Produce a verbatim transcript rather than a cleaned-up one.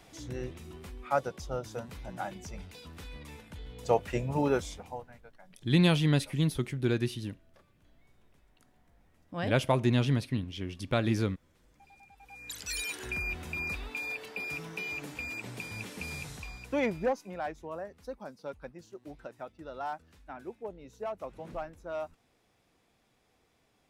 是它的车身很安静，走平路的时候那个感觉。L'énergie masculine s'occupe de la décision. Ouais. Et là, je parle d'énergie masculine. Je, je dis pas les hommes. Oui, Viosmi 来说呢，这款车肯定是无可挑剔的啦。那如果你是要找中端车，